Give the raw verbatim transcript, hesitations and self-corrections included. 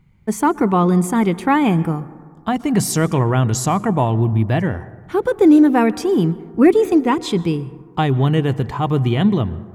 A soccer ball inside a triangle. I think a circle around a soccer ball would be better. How about the name of our team? Where do you think that should be? I want it at the top of the emblem.